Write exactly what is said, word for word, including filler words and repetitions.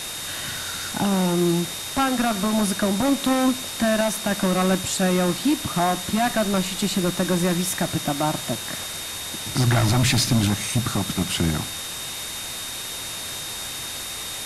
Um, punk rock był muzyką buntu, teraz taką rolę przejął hip-hop. Jak odnosicie się do tego zjawiska, pyta Bartek. Zgadzam się z tym, że hip-hop to przejął.